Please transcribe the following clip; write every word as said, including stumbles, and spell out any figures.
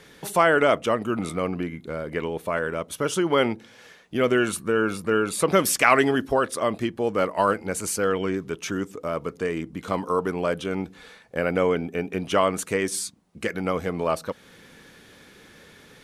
Fired up. Jon Gruden's known to be uh, get a little fired up, especially when, you know, there's there's there's sometimes scouting reports on people that aren't necessarily the truth, uh, but they become urban legend. And I know in, in, in Jon's case, getting to know him the last couple